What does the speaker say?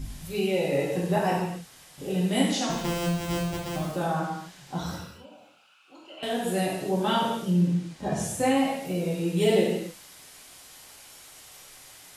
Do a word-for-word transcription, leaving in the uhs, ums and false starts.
ואת האלמנט שם, הוא תאר את זה, הוא אמר, אם תעשה ילד,